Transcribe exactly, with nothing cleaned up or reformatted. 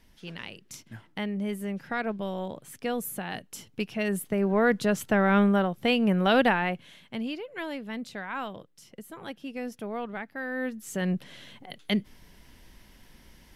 Knight yeah. and his incredible skill set, because they were just their own little thing in Lodi, and he didn't really venture out. It's not like he goes to world records and and